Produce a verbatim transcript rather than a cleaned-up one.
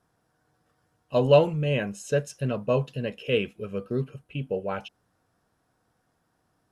A lone man sits in a boat in a cave with a group of people watching.